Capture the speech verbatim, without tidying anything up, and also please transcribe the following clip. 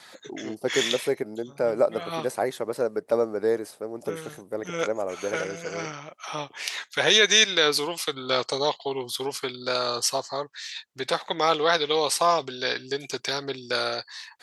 وفاكر نَفْسك إن أنت لأ، ده أنت في آه. ناس عايشة مثلًا من تَمَن مدارس فاهم، وأنت مش آآ واخد بالك أنت آآ نايم على ودانك والّا شغال. آآ آه. فهي دي ال ظروف التنقل وظروف السفر بتحكم على الواحد اللي هو صعب ال اللي أنت تعمل